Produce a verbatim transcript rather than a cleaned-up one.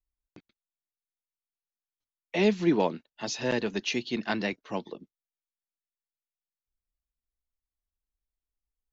Everyone has heard of the chicken and egg problem.